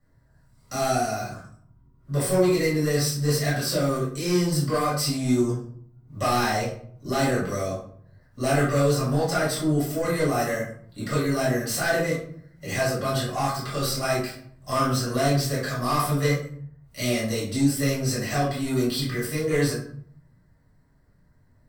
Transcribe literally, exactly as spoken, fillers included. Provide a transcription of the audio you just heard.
Uh, before we get into this, this episode is brought to you by Lighter Bro. Lighter Bro is a multi-tool for your lighter. You put your lighter inside of it. It has a bunch of octopus-like arms and legs that come off of it, and they do things and help you and keep your fingers